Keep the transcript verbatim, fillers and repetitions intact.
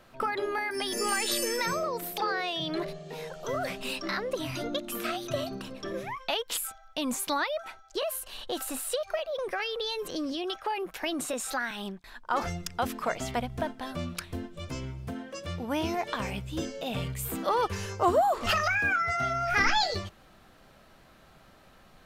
Unicorn Mermaid Marshmallow Slime! Ooh, I'm very excited! Eggs in slime? Yes, it's a secret ingredient in Unicorn Princess Slime. Oh, of course. Ba-da-ba-ba. Where are the eggs? Oh, oh! Hello! Hi!